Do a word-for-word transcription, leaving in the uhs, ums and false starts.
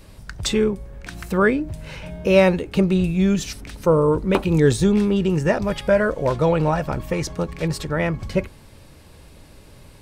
two, three, and can be used for making your Zoom meetings that much better or going live on Facebook, Instagram, TikTok.